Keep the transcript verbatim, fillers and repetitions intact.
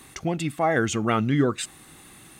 twenty fires around New York's